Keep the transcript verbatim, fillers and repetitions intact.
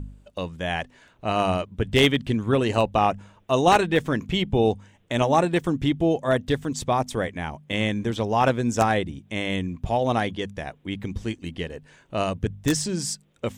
of that. Uh, but David can really help out a lot of different people, and a lot of different people are at different spots right now, and there's a lot of anxiety, and Paul and I get that. We completely get it. Uh, but this is a